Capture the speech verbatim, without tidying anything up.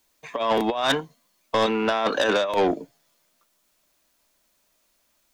from one or none at all.